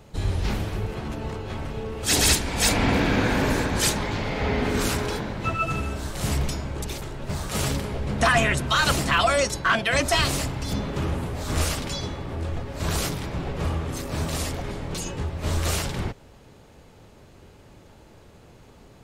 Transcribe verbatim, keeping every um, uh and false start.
Dire's bottom tower is under attack.